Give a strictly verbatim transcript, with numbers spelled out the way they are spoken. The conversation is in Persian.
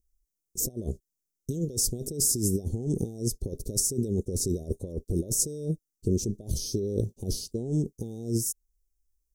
سلام، این قسمت سیزدهم از پادکست دموکراسی در کار پلاس که میشه بخش هشتم از